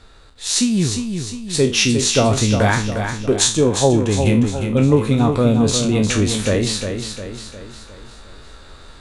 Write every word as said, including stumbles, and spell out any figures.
"See you," said she, starting back, but still holding him and looking up earnestly into his face.